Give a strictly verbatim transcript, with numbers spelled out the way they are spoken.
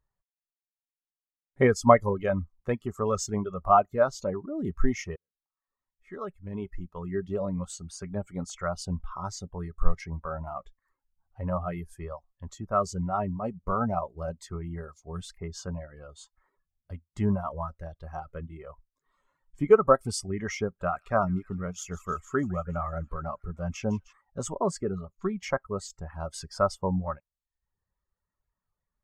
Hey, it's Michael again. Thank you for listening to the podcast. I really appreciate it. If you're like many people, you're dealing with some significant stress and possibly approaching burnout. I know how you feel. In two thousand nine, my burnout led to a year of worst-case scenarios. I do not want that to happen to you. If you go to breakfast leadership dot com, you can register for a free webinar on burnout prevention, as well as get a free checklist to have successful morning.